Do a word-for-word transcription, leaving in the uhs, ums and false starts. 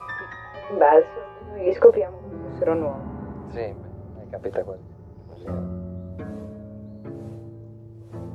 Beh, noi scopriamo che fossero nuovi. Sì, capita così.